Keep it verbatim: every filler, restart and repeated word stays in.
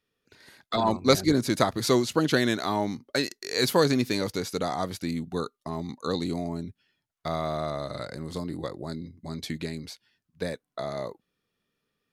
Um, Oh let's get man. into the topic. So spring training. Um, I- as far as anything else that stood out, obviously we're um early on, uh, and it was only what one, one, two games that uh